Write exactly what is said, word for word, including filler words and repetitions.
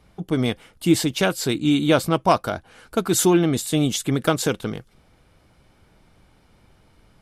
группами Тиса Чатса и Ясна Пака, как и сольными сценическими концертами.